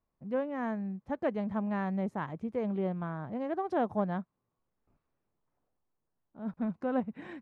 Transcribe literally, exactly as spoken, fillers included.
ด้วยงานถ้าเกิดยังทำงานในสายที่ตัวเองเรียนมายังไงก็ต้องเจอคนนะเออก็เลย